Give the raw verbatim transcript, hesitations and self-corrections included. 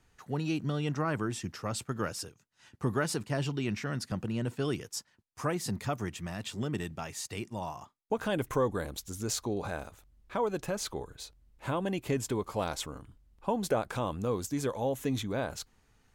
twenty-eight million drivers who trust Progressive. Progressive Casualty Insurance Company and Affiliates. Price and coverage match limited by state law. What kind of programs does this school have? How are the test scores? How many kids do a classroom? Homes dot com knows these are all things you ask.